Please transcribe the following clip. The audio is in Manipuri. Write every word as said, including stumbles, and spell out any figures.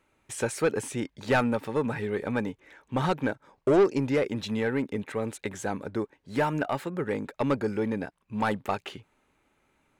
ꯁꯥꯁ꯭ꯋꯠ ꯑꯁꯤ ꯌꯥꯝꯅ ꯐꯕ ꯃꯍꯩꯔꯣꯏ ꯑꯃꯅꯤ! ꯃꯍꯥꯛꯅ all India engineering entrance exam ꯑꯗꯨ ꯌꯥꯝꯅ ꯑꯐꯕ ꯔꯦꯡꯛ ꯑꯃꯒ ꯂꯣꯏꯅꯅ ꯃꯥꯏ ꯄꯥꯛꯈꯤ꯫